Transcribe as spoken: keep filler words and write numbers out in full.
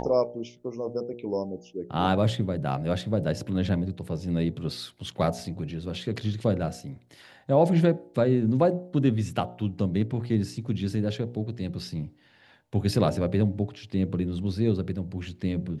Petrópolis, fica uns noventa quilômetros daqui. Ah, eu acho que vai dar. Eu acho que vai dar. Esse planejamento que eu tô fazendo aí pros, pros quatro, cinco dias, eu acho que acredito que vai dar, sim. É óbvio que a gente vai, vai, não vai poder visitar tudo também, porque cinco dias ainda acho que é pouco tempo, assim. Porque, sei lá, você vai perder um pouco de tempo ali nos museus, vai perder um pouco de tempo